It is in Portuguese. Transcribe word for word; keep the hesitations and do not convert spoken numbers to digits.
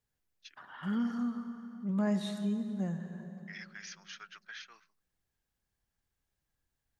Tipo, Ah, imagina. reconhecer um choro de um cachorro.